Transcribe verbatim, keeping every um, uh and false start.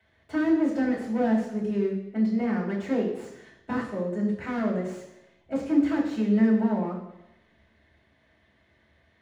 Time has done its worst with you, and now retreats, baffled and powerless. It can touch you no more.